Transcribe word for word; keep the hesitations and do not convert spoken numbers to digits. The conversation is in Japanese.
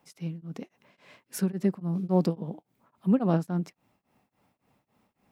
しているので、それでこの喉を、あ、村間さんって